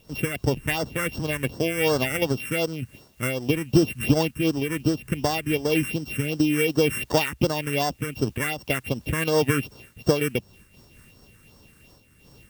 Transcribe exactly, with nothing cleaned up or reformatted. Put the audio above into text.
Chapel South freshman on the floor, and all of a sudden, a uh, little disjointed, little discombobulation. San Diego scrapping on the offensive glass, got some turnovers, started to